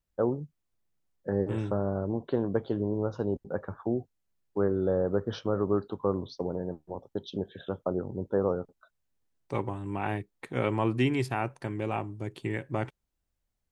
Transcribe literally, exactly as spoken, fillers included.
قوي. آه، امم. فممكن الباك اليمين مثلا يبقى كافو، والباك الشمال روبرتو كارلوس. طبعا يعني ما اعتقدش ان في خلاف عليهم. انت ايه رايك؟ طبعا معاك. آه، مالديني ساعات كان بيلعب باك باك